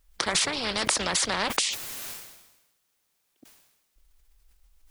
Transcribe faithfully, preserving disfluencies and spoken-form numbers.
Pressure units must match.